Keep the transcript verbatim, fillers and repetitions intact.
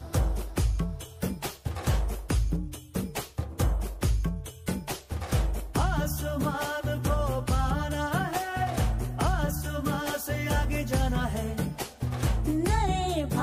आसमान को पाना है, आसमान से आगे जाना है।